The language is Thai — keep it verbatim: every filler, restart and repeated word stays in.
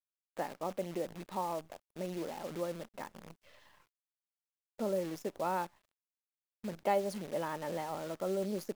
แต่ก็เป็นเดือนที่พ่อแบบไม่อยู่แล้วด้วยเหมือนกันก็เลยรู้สึกว่ามันใกล้จะถึงเวลานั้นแล้วแล้วก็เริ่มรู้สึก